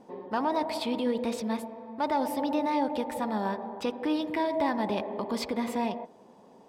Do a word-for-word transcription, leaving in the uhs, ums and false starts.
まもなく終了いたします。まだお済みでないお客様はチェックインカウンターまでお越しください。